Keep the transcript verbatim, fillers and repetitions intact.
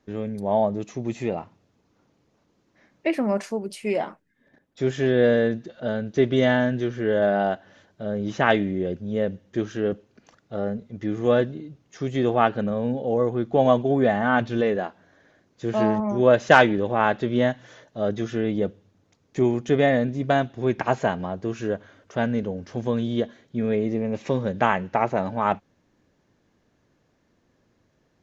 有时候你往往都出不去了。为什么出不去呀？就是嗯、呃这边就是嗯、呃一下雨你也就是嗯、呃比如说你出去的话，可能偶尔会逛逛公园啊之类的。就是如哦，果下雨的话，这边呃就是也就这边人一般不会打伞嘛，都是穿那种冲锋衣，因为这边的风很大，你打伞的话